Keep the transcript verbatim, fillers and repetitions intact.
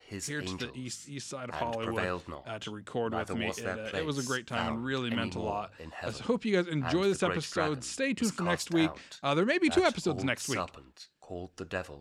his here to the east east side of Hollywood uh, to record with me. And, uh, it was a great time and really meant a lot. I hope you guys enjoy this episode. Stay tuned for next week. Uh, there may be two episodes next week. Called the devil.